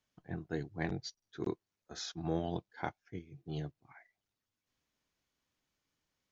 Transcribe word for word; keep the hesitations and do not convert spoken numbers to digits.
And they went to a small cafe nearby.